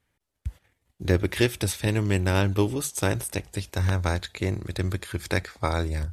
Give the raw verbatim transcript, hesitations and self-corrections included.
Der Begriff des phänomenalen Bewusstseins deckt sich daher weitgehend mit dem Begriff der Qualia.